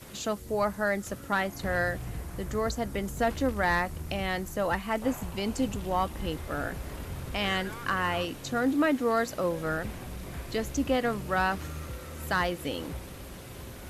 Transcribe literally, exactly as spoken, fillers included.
special for her and surprised her. The drawers had been such a wreck, and so I had this vintage wallpaper, and I turned my drawers over just to get a rough sizing.